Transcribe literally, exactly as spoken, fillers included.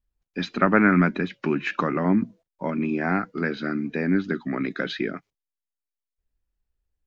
Es troba en el mateix Puig Colom on hi ha les antenes de comunicació.